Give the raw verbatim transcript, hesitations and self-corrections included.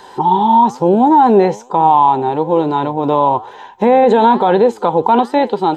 ああ、そうなんですか。なるほどなるほど。へえ、じゃあなんかあれですか、他の生徒さん